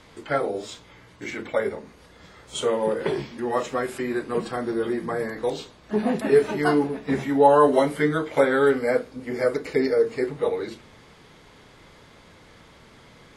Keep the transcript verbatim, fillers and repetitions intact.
the pedals, you should play them. So you watch my feet, at no time do they leave my ankles. If you if you are a one-finger player and that you have the ca uh, capabilities,